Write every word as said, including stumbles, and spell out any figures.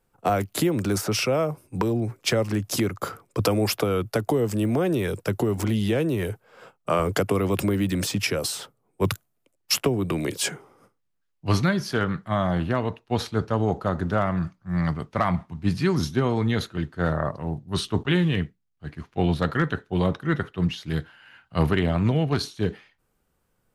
А кем для США был Чарли Кирк? Потому что такое внимание, такое влияние, которое вот мы видим сейчас, вот что вы думаете? Вы знаете, я вот после того, когда Трамп победил, сделал несколько выступлений, таких полузакрытых, полуоткрытых, в том числе в РИА Новости.